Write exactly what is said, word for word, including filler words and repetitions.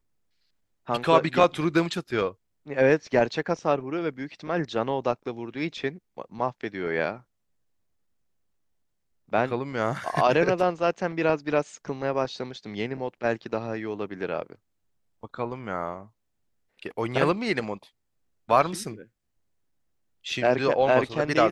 bir Kanka K bir K true damage atıyor. evet, gerçek hasar vuruyor ve büyük ihtimal cana odaklı vurduğu için ma- mahvediyor ya. Ben Bakalım ya. arenadan zaten biraz biraz sıkılmaya başlamıştım. Yeni mod belki daha iyi olabilir abi. Bakalım ya. Ge- Oynayalım Sen mı yeni mod? Var şimdi mısın? Şimdi erken olmasa da erken biraz. değil